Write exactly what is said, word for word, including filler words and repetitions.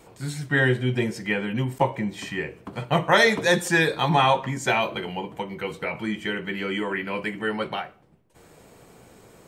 This experience, new things together, new fucking shit. All right, that's it. I'm out. Peace out. Like a motherfucking Cub Scout. Please share the video. You already know. Thank you very much. Bye.